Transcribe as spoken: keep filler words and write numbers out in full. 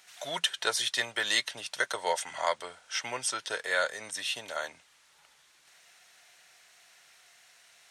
Gut, dass ich den Beleg nicht weggeworfen habe, schmunzelte er in sich hinein.